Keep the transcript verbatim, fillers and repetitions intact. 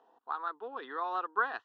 Why, my boy, you're all out of breath.